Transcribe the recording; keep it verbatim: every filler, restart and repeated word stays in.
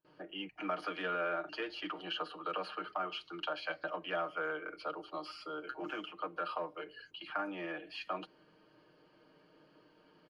I bardzo wiele dzieci, również osób dorosłych, ma już w tym czasie objawy zarówno z górnych dróg oddechowych, kichanie, świąt.